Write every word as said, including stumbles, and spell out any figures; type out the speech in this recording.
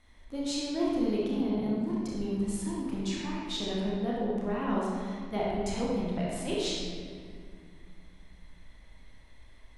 Then she lifted it again and looked at me with a sudden contraction of her level brows that betokened vexation.